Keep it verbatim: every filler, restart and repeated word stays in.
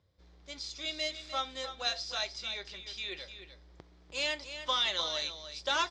Then stream it from the website to your computer. And finally, stop